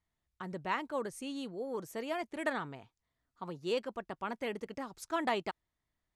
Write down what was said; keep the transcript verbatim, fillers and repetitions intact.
அந்த பேங்கோட சிஇஓ ஒரு சரியான திருடனாமே. அவன் ஏகப்பட்ட பணத்த எடுத்துக்கிட்டு அப்ஸ்காண்டாயிட்டான்.